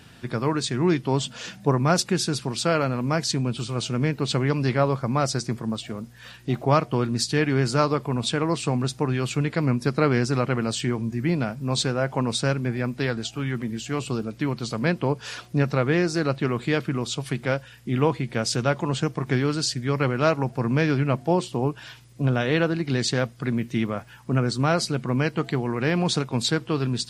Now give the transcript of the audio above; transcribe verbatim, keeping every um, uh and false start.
Indicadores eruditos, por más que se esforzaran al máximo en sus razonamientos, habrían llegado jamás a esta información. Y cuarto, el misterio es dado a conocer a los hombres por Dios únicamente a través de la revelación divina. No se da a conocer mediante el estudio minucioso del Antiguo Testamento, ni a través de la teología filosófica y lógica. Se da a conocer porque Dios decidió revelarlo por medio de un apóstol en la era de la iglesia primitiva. Una vez más, le prometo que volveremos al concepto del misterio